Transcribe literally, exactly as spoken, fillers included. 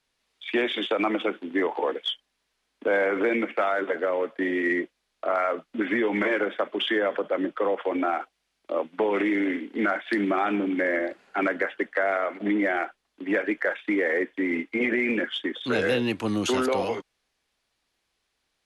σχέσεις ανάμεσα στις δύο χώρες. Ε, δεν θα έλεγα ότι α, δύο μέρες απουσία από τα μικρόφωνα α, μπορεί να σημάνουν αναγκαστικά μια διαδικασία έτσι, ειρήνευσης. Ναι, δεν υπονοούσα αυτό. Λόγου.